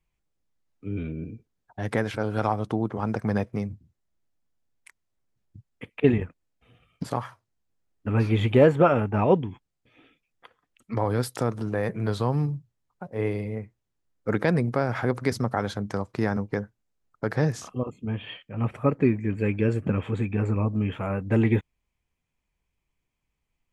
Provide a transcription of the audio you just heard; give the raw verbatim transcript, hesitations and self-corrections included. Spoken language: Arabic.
مم. حاجة كده شغال على طول وعندك منها اتنين. الكلية. صح. ده مش جهاز بقى، ده عضو. ما هو يا اسطى النظام إيه، اورجانيك بقى، حاجة في جسمك علشان تنقيه يعني وكده، فجهاز. خلاص ماشي، انا افتكرت زي الجهاز التنفسي، الجهاز الهضمي، فده اللي جه